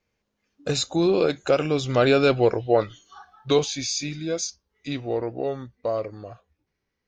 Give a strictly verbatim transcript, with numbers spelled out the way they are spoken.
Escudo de Carlos María de Borbón, dos Sicilias y Borbón-Parma.